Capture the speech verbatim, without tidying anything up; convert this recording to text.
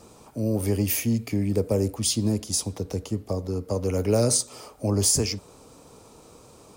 On vérifie qu'il n'a pas les coussinets qui sont attaqués par de, par de la glace. On le sèche.